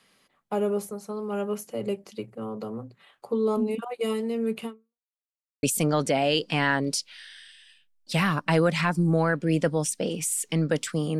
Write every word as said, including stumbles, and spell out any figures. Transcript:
Arabasına sanırım arabası da elektrikli o adamın. Kullanıyor. Yani mükemmel. Every single day, and yeah, I would have more breathable space in between.